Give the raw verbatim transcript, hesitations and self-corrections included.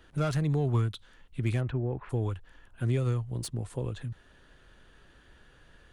Without any more words, he began to walk forward, and the other once more followed him.